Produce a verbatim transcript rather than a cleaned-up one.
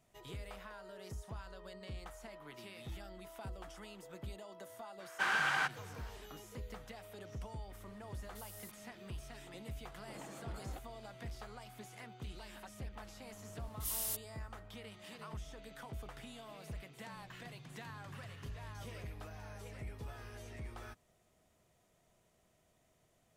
Yeah, they hollow, they swallow in their integrity. Yeah. We young, we follow dreams, but get older, follow celebrities. I'm sick to death of the bull from those that like to tempt me. And if your glass is always full, I bet your life is empty. I take my chances on my own, yeah, I'ma get it. I don't sugarcoat for peons like a diabetic, diuretic. Yeah.